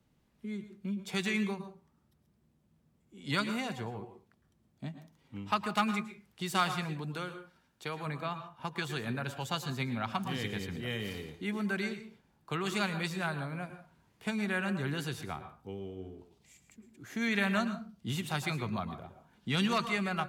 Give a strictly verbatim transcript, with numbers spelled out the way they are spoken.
이, 이 최저임금 이야기해야죠. 예? 음. 학교 당직 기사 하시는 분들 제가 보니까 학교에서 옛날에 소사 선생님이랑 한 분씩 예, 했습니다. 예, 예, 예. 이분들이 근로시간이 몇 시냐면 평일에는 열여섯 시간, 오. 휴일에는 이십사 시간 근무합니다. 연휴가 끼면